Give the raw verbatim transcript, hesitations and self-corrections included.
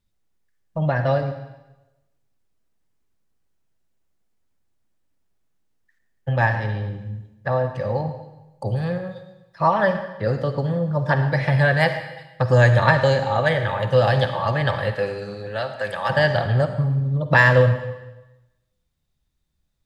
Ông bà tôi ông bà thì tôi kiểu cũng khó đấy, kiểu tôi cũng không thân với hai bên hết. Mặc dù hồi nhỏ thì tôi ở với nội, tôi ở nhỏ ở với nội từ lớp từ nhỏ tới tận lớp lớp ba luôn.